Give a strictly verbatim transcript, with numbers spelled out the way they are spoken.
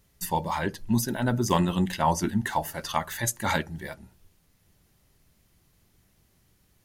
Vorbehalt muss in einer besonderen Klausel im Kaufvertrag festgehalten werden.